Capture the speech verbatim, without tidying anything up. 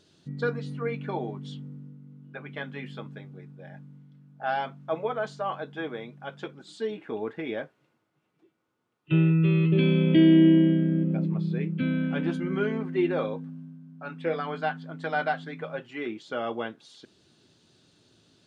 So there's three chords that we can do something with there. Um, and what I started doing, I took the C chord here, that's my C, I just moved it up until I was act until I'd actually got a G. So I went C,